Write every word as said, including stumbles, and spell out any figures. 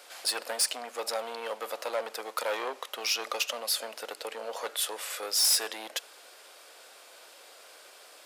z jordańskimi władzami i obywatelami tego kraju, którzy goszczą na swoim terytorium uchodźców z Syrii